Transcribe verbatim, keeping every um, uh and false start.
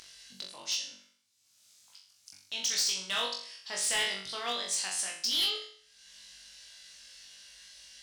devotion. Interesting note, Hesed in plural is Hesedim.